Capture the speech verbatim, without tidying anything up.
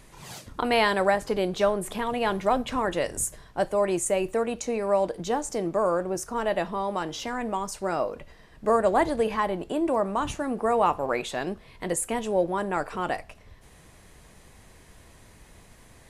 A man arrested in Jones County on drug charges. Authorities say thirty-two-year-old Justin Bird was caught at a home on Sharon Moss Road. Bird allegedly had an indoor mushroom grow operation and a Schedule one narcotic.